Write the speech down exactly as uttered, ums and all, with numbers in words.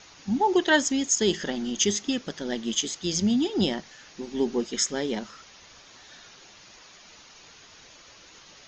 Могут развиться и хронические патологические изменения в глубоких слоях.